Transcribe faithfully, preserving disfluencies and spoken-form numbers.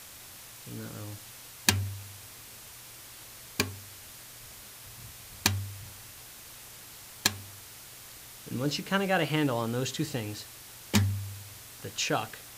No. And once you kind of got a handle on those two things, the chuck